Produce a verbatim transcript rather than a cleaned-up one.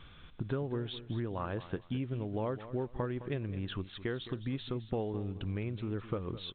The Delawares realized that even a large war party of enemies would scarcely be so bold in the domains of their foes.